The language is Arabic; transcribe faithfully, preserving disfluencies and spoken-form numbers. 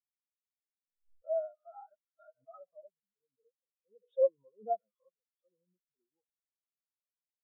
فعارف انا بعرف اوازن بين ده وده. الشغل الموضوع ده عشان خاطر الشغل ده ممكن يروح